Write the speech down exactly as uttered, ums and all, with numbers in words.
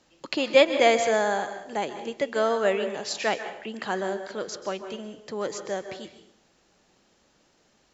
Okay, then there's a like little girl wearing a striped green color clothes pointing towards the pit.